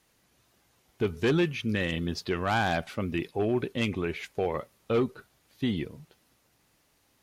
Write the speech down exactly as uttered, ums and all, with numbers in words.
The village name is derived from the Old English for "oak field".